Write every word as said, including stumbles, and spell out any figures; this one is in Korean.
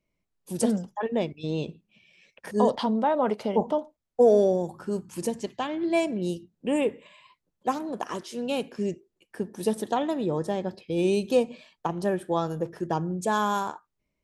부잣집 응. 딸내미 그 어, 단발머리 어, 캐릭터? 어, 그 부잣집 딸내미를 랑 나중에 그 그 부잣집 딸내미 여자애가 되게 남자를 좋아하는데 그 남자